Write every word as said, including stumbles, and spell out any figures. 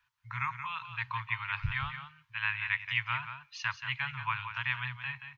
Grupo de configuración de la directiva se aplican voluntariamente